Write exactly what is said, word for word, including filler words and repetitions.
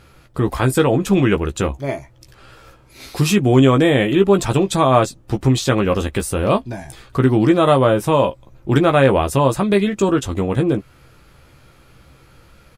그리고 관세를 엄청 물려버렸죠. 네. 구십오 년에 일본 자동차 부품 시장을 열어 제꼈어요. 네. 그리고 우리나라에서 우리나라에 와서 삼백일 조를 적용을 했는.